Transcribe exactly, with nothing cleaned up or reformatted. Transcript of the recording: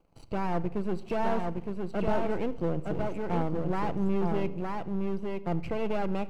style, because it's jazz, style, because it's about jazz, your influences, about your influences, um, Latin music, um, Latin music, um, Trinidad, Mexico.